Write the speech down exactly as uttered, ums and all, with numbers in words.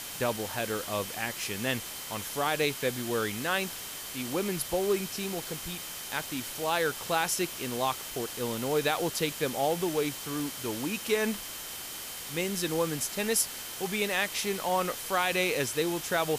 doubleheader of action. Then on Friday, February ninth, the women's bowling team will compete at the Flyer Classic in Lockport, Illinois. That will take them all the way through the weekend. Men's and women's tennis will be in action on Friday as they will travel